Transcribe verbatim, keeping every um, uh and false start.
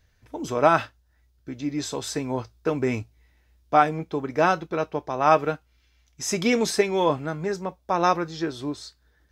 Vamos orar? Pedir isso ao Senhor também. Pai, muito obrigado pela Tua palavra. E seguimos, Senhor, na mesma palavra de Jesus.